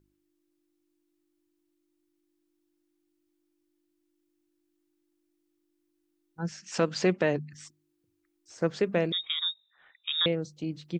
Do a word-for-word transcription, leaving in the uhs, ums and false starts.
हाँ, सबसे पहले सबसे पहले उस चीज की